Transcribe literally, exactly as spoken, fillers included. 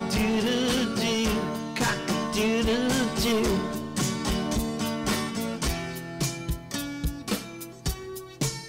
Do-do-do, cock-a-doodle-doo.